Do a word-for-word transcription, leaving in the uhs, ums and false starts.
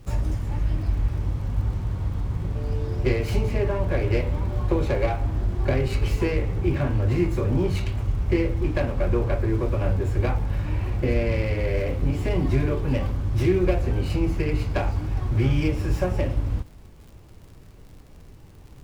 えー、申請段階で当社が外資規制違反の事実を認識していたのかどうかということなんですが、えー、にせんじゅうろくねんじゅうがつに申請した ビーエス 左遷